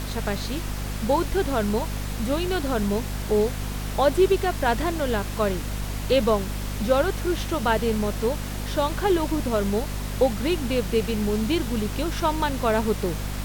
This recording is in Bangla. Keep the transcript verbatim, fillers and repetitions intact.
পাশাপাশি বৌদ্ধ ধর্ম, জৈন ধর্ম ও অজীবিকা প্রাধান্য লাভ করে এবং জরথুস্ট্রবাদের মতো সংখ্যালঘু ধর্ম ও গ্রীক দেবদেবীর মন্দিরগুলিকেও সম্মান করা হত।